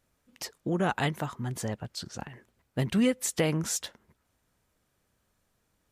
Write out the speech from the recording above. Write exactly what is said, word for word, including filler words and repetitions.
oder einfach man selber zu sein. Wenn du jetzt denkst,